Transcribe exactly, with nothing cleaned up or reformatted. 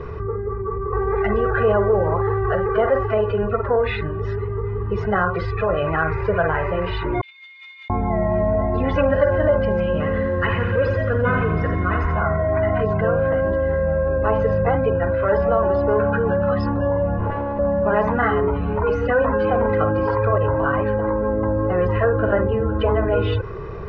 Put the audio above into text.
A nuclear war of devastating proportions is now destroying our civilization. Using the facilities here, I have risked the lives of my son and his girlfriend by suspending them for as long as will prove possible. Whereas man is so intent on destroying life, there is hope of a new generation.